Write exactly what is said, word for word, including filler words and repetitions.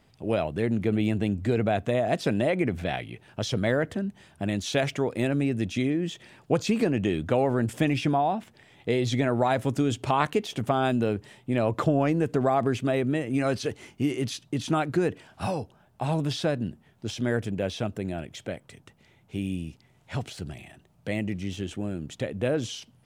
Well, there isn't going to be anything good about that. That's a negative value. A Samaritan, an ancestral enemy of the Jews, what's he going to do? Go over and finish him off? Is he going to rifle through his pockets to find the, you know, coin that the robbers may have missed? You know, it's it's it's not good. Oh, all of a sudden, the Samaritan does something unexpected. He helps the man, bandages his wounds, does